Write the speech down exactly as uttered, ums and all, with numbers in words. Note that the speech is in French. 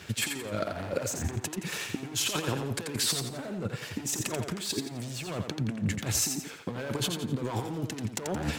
habitué à, à sa beauté. Et le soir, il remontait avec son van, et c'était en plus une vision un peu du, du passé. On a l'impression d'avoir remonté le temps,